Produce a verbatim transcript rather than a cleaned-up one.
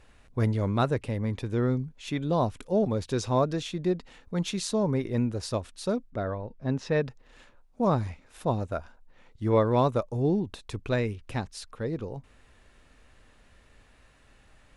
When your mother came into the room, she laughed almost as hard as she did when she saw me in the soft soap barrel, and said, "Why, father, you are rather old to play cat's cradle."